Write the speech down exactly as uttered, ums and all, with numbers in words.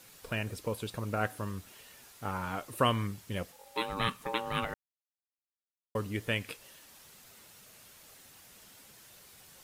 plan because Poster's coming back from uh, from you know, or do you think?